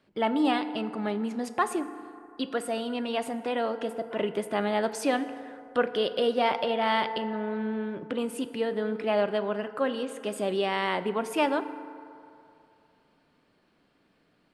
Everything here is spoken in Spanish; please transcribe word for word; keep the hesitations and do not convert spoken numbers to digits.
la mía en como el mismo espacio. Y pues ahí mi amiga se enteró que esta perrita estaba en adopción porque ella era en un principio de un criador de border collies que se había divorciado.